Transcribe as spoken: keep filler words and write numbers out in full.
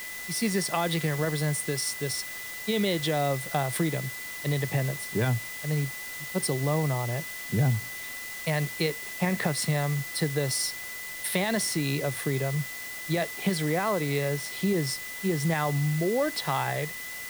he sees this object and it represents this this image of uh, freedom and independence. Yeah. And then he, he puts a loan on it. Yeah. And it handcuffs him to this fantasy of freedom. Yet his reality is he is he is now more tied